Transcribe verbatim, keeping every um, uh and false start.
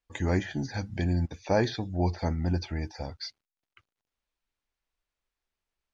Evacuations have been in the face of wartime military attacks.